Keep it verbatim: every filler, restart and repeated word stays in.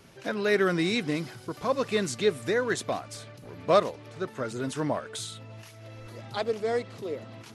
And later in the evening, Republicans give their response, rebuttal to the president's remarks. I've been very clear.